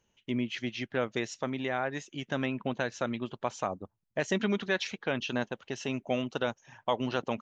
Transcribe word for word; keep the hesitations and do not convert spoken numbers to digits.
e me dividir para ver esses familiares e também encontrar esses amigos do passado. É sempre muito gratificante, né? Até porque você encontra, alguns já estão